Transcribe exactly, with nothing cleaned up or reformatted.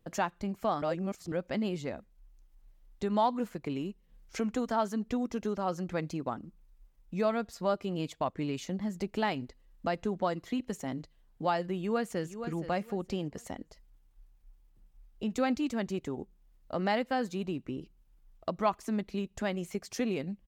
attracting firms from Europe and Asia. Demographically, from two thousand two to two thousand twenty-one, Europe's working age population has declined by two point three percent, while the US's grew by fourteen percent. In twenty twenty-two, America's G D P, approximately twenty-six trillion dollars,